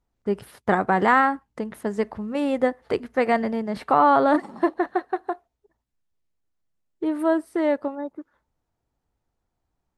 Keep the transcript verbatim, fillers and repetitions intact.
Tem que trabalhar, tem que fazer comida, tem que pegar neném na escola. E você, como é que.